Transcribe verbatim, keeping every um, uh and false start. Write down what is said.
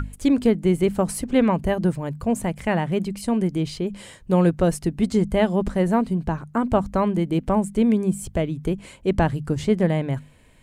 estime que des efforts supplémentaires devront être consacrés à la réduction des déchets, dont le poste budgétaire représente une part importante des dépenses des municipalités et par ricochet de l'A M R.